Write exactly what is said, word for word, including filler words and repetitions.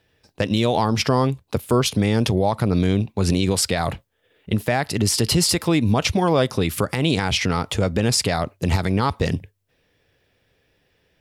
that Neil Armstrong, the first man to walk on the moon, was an Eagle Scout. In fact, it is statistically much more likely for any astronaut to have been a Scout than having not been.